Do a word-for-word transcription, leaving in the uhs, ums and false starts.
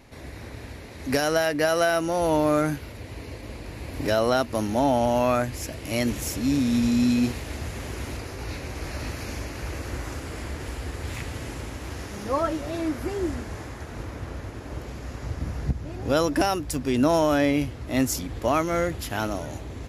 Gala gala more. Gala pa more sa N C. Pinoy N C. Welcome to Pinoy N C Farmer Channel.